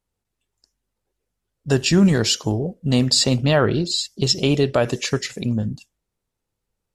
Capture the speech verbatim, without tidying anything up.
The junior school, named Saint Mary's, is aided by the Church of England.